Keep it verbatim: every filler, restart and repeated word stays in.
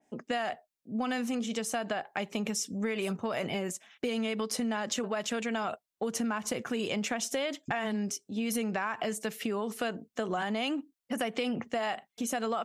that one of the things you just said that I think is really important is being able to nurture where children are automatically interested and using that as the fuel for the learning. Because I think that you said a lot